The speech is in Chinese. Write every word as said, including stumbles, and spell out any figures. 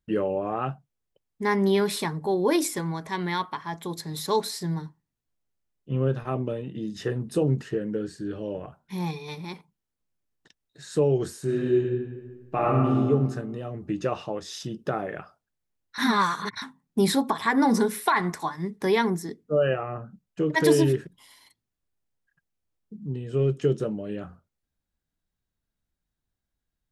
有啊，那你有想过为什么他们要把它做成寿司吗？因为他们以前种田的时候啊，嘿，寿司把米用成那样比较好携带啊。哈，你说把它弄成饭团的样子，对啊，就那就是，可以，你说就怎么样？